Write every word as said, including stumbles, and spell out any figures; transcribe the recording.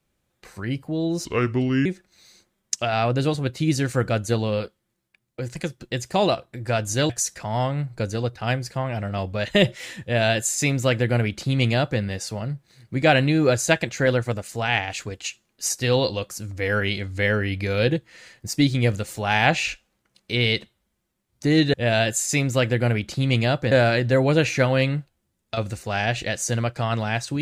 prequels, I believe. Uh, there's also a teaser for Godzilla. I think it's, it's called a Godzilla X Kong, Godzilla times Kong. I don't know, but uh, it seems like they're going to be teaming up in this one. We got a new, a second trailer for The Flash, which still looks very, very good. And speaking of The Flash, it did. Uh, it seems like they're going to be teaming up. And, uh, there was a showing of The Flash at CinemaCon last week.